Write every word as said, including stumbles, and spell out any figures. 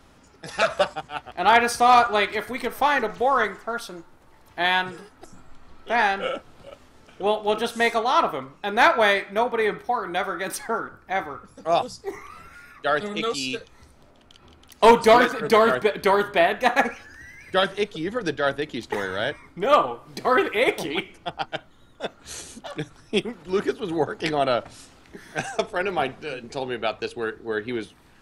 And I just thought, like, if we could find a boring person, and then we'll we'll just make a lot of them, and that way nobody important ever gets hurt ever. Oh. Darth no, Icky. No oh, Darth Darth Darth, Darth Darth Bad Guy. Darth Icky. You've heard the Darth Icky story, right? No, Darth Icky. Oh Lucas was working on a. A friend of mine uh, told me about this, where where he was